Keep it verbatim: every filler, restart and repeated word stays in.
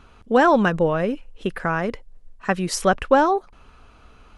"Well, my boy," he cried, "have you slept well?"